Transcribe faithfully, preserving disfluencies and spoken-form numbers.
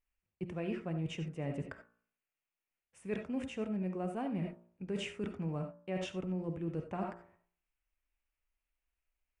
и твоих вонючих дядек». Сверкнув черными глазами, дочь фыркнула и отшвырнула блюдо так,